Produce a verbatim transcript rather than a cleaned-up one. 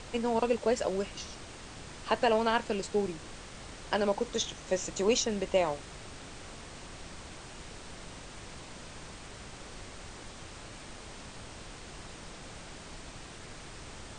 ان هو راجل كويس او وحش، حتى لو انا عارفه الستوري، انا ما كنتش في السيتويشن بتاعه.